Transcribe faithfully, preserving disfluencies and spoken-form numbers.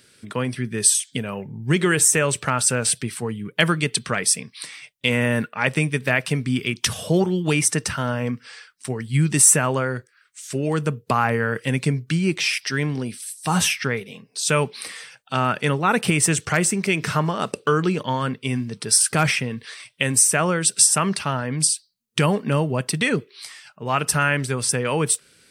going through this, you know, rigorous sales process before you ever get to pricing. And I think that that can be a total waste of time for you, the seller, for the buyer, and it can be extremely frustrating. So uh, in a lot of cases, pricing can come up early on in the discussion, and sellers sometimes don't know what to do. A lot of times they'll say, oh, it's